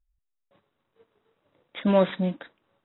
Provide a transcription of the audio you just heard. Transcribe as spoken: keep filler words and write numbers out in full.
чмошник